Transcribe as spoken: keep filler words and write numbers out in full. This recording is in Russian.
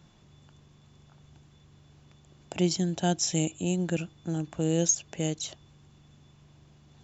презентация игр на пэ эс пять